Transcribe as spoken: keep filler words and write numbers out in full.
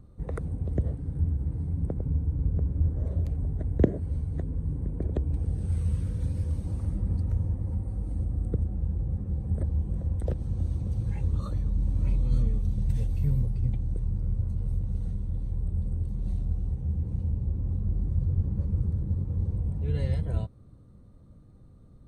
Dưới đây hết rồi.